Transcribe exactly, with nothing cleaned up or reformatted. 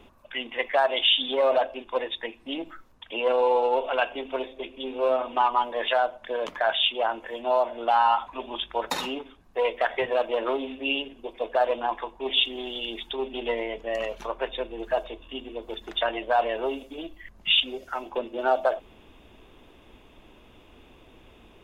printre care și eu la timpul respectiv. Eu la timpul respectiv m-am angajat ca și antrenor la clubul sportiv pe catedra de rugby, după care mi-am făcut și studiile de profesor de educație fizică cu specializare rugby și am continuat